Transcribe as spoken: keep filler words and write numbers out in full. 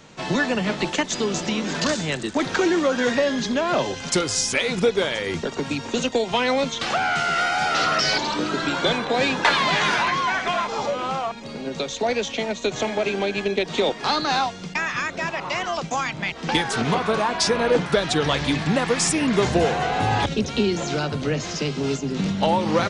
We're gonna have to catch those thieves red-handed. What color are their hands now? To save the day. There could be physical violence. There could be gunplay. And there's the slightest chance that somebody might even get killed. I'm out. I, I got a dental appointment. It's Muppet action and adventure like you've never seen before. It is rather breathtaking, isn't it? All wrapped